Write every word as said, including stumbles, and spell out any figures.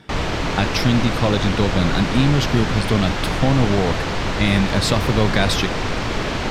at Trinity College in Dublin, and Emer's group has done a ton of work in esophagogastric